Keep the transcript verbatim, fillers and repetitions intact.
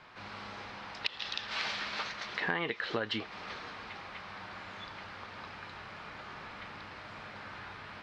Kind of kludgy.